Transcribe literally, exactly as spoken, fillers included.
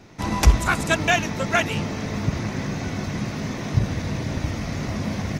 Tusken men at the ready!